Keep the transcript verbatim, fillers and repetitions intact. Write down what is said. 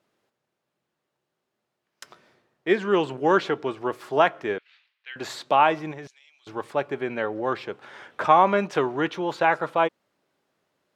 Israel's worship was reflective. Their despising his name was reflective in their worship. Common to ritual sacrifice